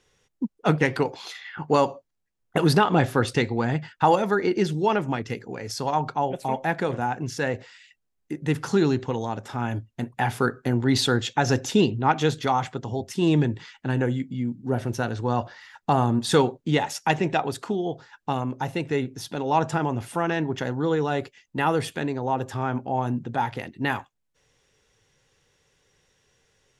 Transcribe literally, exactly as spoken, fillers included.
Okay, cool. Well, it was not my first takeaway. However, it is one of my takeaways. So I'll I'll, I'll echo that and say they've clearly put a lot of time and effort and research as a team, not just Josh, but the whole team. And, and I know you, you reference that as well. Um, so yes, I think that was cool. Um, I think they spent a lot of time on the front end, which I really like. Now they're spending a lot of time on the back end. Now,